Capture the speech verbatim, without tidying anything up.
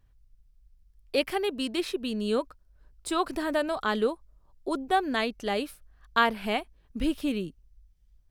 এখানে বিদেশি বিনিয়োগ, চোখধাঁধানো আলো, উদ্দাম নাইটলাইফ, আর হ্যাঁ ভিখিরি।